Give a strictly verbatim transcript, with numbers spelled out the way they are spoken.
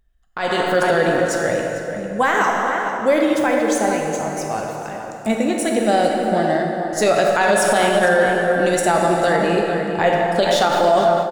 I did it for thirty. It's great. It's great. Wow. Where do you find your settings on Spotify? I think it's like in the corner. So if I was playing her newest album, thirty, I'd click shuffle.